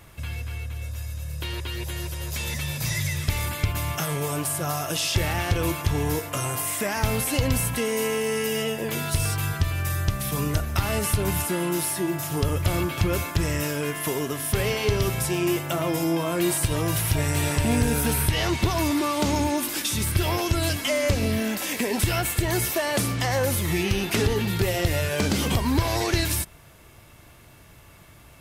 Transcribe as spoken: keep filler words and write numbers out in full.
I once saw a shadow pull a thousand stairs from the eyes of those who were unprepared for the frailty of one so fair. With a simple move, she stole the air, and just as fast as we could bear, her motives